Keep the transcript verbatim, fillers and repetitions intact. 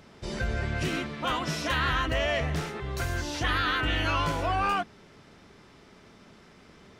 Keep on shining, shining on.